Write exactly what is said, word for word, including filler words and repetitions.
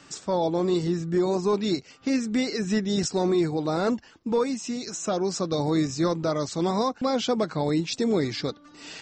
فعالان حزب آزادی، حزب ضد اسلامی هلند باعث سر و صداهای زیاد در رسانه‌ها و شبکه‌های اجتماعی شد.